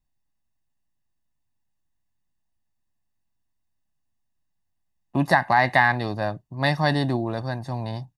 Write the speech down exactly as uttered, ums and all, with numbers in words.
รู้จักรายการอยู่แต่ไม่ค่อยได้ดูเลยเพื่อนช่วงนี้